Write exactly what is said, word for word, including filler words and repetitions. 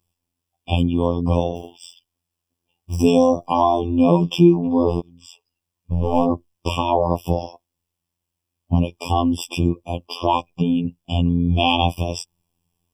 and your goals. There are no two words more powerful when it comes to attracting and manifesting